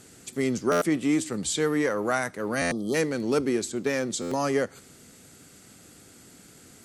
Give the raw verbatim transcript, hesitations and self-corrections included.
which means refugees from Syria, Iraq, Iran, Yemen, Libya, Sudan, Somalia,